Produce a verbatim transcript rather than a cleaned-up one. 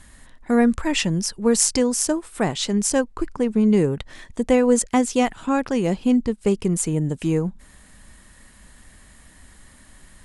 Her impressions were still so fresh and so quickly renewed that there was as yet hardly a hint of vacancy in the view.